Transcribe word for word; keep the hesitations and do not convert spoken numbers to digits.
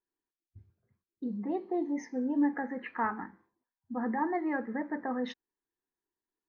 Іди ти зі своїми казочками. Богданові од випитого й